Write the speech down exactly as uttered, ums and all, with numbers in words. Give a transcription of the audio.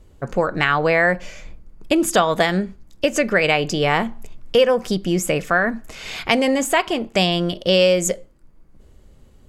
report malware, install them. It's a great idea. It'll keep you safer. And then the second thing is